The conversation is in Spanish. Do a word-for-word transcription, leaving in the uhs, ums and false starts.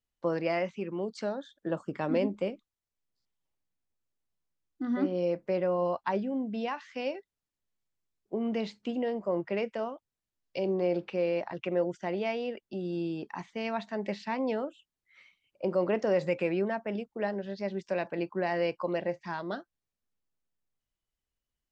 podría decir muchos, lógicamente, uh-huh. eh, pero hay un viaje, un destino en concreto en el que, al que me gustaría ir, y hace bastantes años, en concreto desde que vi una película, no sé si has visto la película de Come, Reza, Ama.